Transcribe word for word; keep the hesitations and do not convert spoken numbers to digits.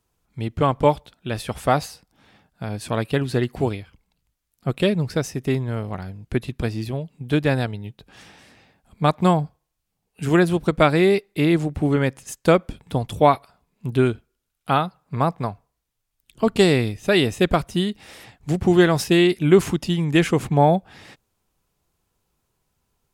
mais peu importe la surface euh, sur laquelle vous allez courir. Ok, donc ça c'était une, voilà, une petite précision de dernière minute. Maintenant, je vous laisse vous préparer et vous pouvez mettre stop dans trois, deux, un, maintenant. Ok, ça y est, c'est parti. Vous pouvez lancer le footing d'échauffement.